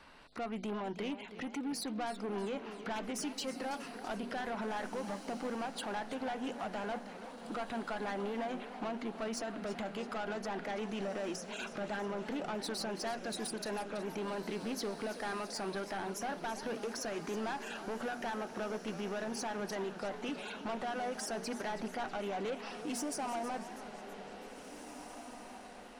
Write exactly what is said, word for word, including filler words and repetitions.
प्रविधि मन्त्री पृथ्वी सुब्बा गुरुङले प्रादेशिक क्षेत्र अधिकार रहलारको भक्तपुरमा छोडाटेक लागि अदालत गठन करना निर्णय मंत्री परिषद बैठके गर्न जानकारी दिल रहिस। प्रधानमंत्री अंशु संचार तथा सूचना प्रविधि मंत्री बीच ओखला कामक सम्झौता अनुसार पाँचलो एक सय दिनमा ओखला कामक प्रगति विवरण सार्वजनिक गर्दै मन्त्रालय सचिव राधिका अर्याले यसै समयमा